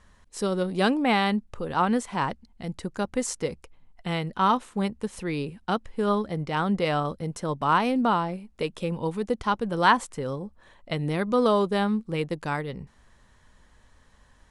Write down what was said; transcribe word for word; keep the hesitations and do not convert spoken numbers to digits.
So the young man put on his hat and took up his stick, and off went the three, up hill and down dale, until by and by they came over the top of the last hill, and there below them lay the garden.